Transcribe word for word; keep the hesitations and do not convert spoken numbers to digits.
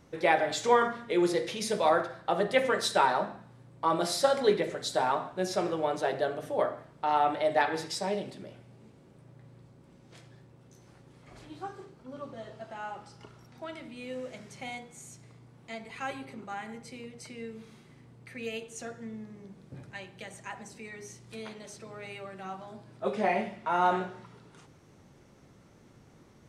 Gathering Storm, it was a piece of art of a different style, um, a subtly different style than some of the ones I'd done before. Um, and that was exciting to me. Can you talk a little bit about point of view and tense and how you combine the two to create certain, I guess, atmospheres in a story or a novel? Okay. Um,